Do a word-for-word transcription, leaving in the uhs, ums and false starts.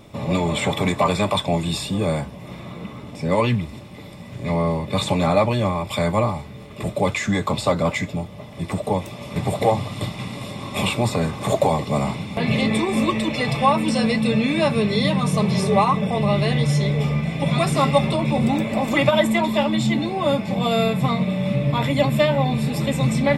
Nous, surtout les Parisiens, parce qu'on vit ici, euh, c'est horrible. Et, euh, personne n'est à l'abri. Hein. Après, voilà. Pourquoi tuer comme ça gratuitement? Et pourquoi? Et pourquoi? Franchement, c'est pourquoi, voilà. Malgré tout, vous, toutes les trois, vous avez tenu à venir un samedi soir prendre un verre ici. Pourquoi c'est important pour vous? On voulait pas rester enfermés chez nous euh, pour, enfin, euh, à rien faire, on se serait senti mal.